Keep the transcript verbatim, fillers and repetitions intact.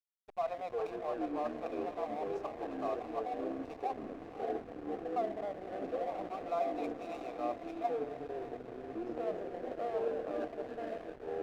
बारे में कोई और बात करेंगे तो वो भी सबको बता दूंगा, ठीक है। लाइव देखते रहिएगा आप, ठीक है।